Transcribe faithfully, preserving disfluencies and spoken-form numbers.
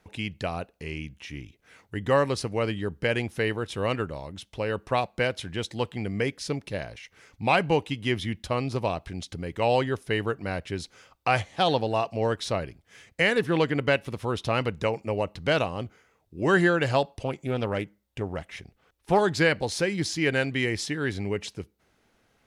bookie dot a g. Regardless of whether you're betting favorites or underdogs, player prop bets, or just looking to make some cash, MyBookie gives you tons of options to make all your favorite matches a hell of a lot more exciting. And if you're looking to bet for the first time but don't know what to bet on, we're here to help point you in the right direction. For example, say you see an N B A series in which the